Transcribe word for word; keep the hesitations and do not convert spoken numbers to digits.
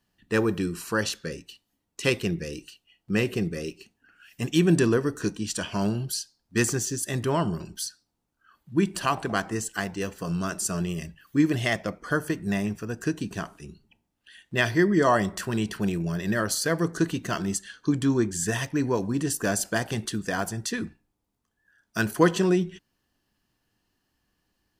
that would do fresh bake, take and bake, make and bake, and even deliver cookies to homes, businesses, and dorm rooms. We talked about this idea for months on end. We even had the perfect name for the cookie company. Now here we are in twenty twenty-one, and there are several cookie companies who do exactly what we discussed back in two thousand two. Unfortunately,